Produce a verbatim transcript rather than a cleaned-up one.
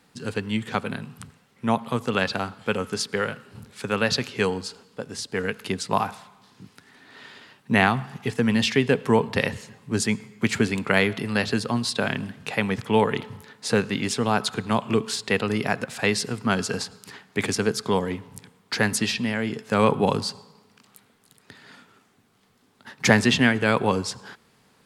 of a new covenant, not of the letter, but of the Spirit. For the letter kills, but the Spirit gives life. Now, if the ministry that brought death, was in, which was engraved in letters on stone, came with glory, so that the Israelites could not look steadily at the face of Moses because of its glory, transitionary though it was, transitionary though it was,